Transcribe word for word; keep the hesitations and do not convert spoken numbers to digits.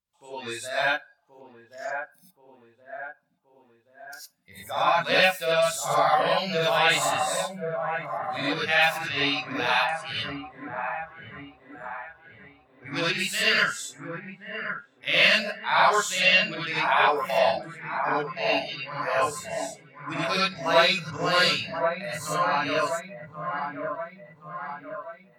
full is that, full is that, full is that, full is that. If God left us to our own devices, we would have to be without Him. We would be sinners. And our sin would be our fault. It wouldn't be anyone else's. We couldn't lay the blame at somebody else.